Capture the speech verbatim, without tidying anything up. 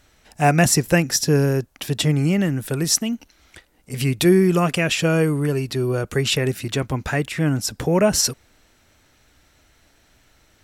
Uh, massive thanks to for tuning in and for listening. If you do like our show, really do appreciate if you jump on Patreon and support us.